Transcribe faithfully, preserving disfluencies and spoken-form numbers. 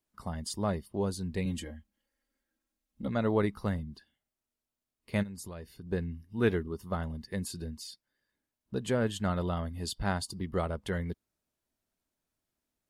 The client's life was in danger, no matter what he claimed. Cannon's life had been littered with violent incidents, the judge not allowing his past to be brought up during the